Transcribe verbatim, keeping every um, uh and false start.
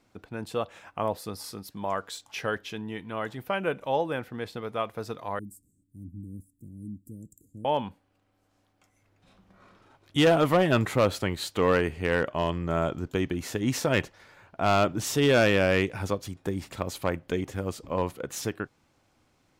the peninsula, and also Saint Mark's Church in Newtownards. You can find out all the information about that. Visit ards and northdown dot com. Yeah, a very interesting story here on uh, the B B C side. Uh, the C I A has actually declassified details of its secret